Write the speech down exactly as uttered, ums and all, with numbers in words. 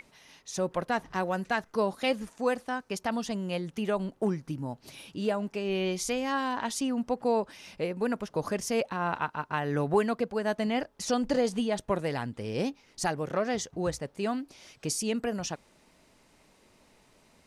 Soportad, aguantad, coged fuerza, que estamos en el tirón último. Y aunque sea así un poco, eh, bueno, pues cogerse a, a, a lo bueno que pueda tener, son tres días por delante, ¿eh? Salvo errores u excepción, que siempre nos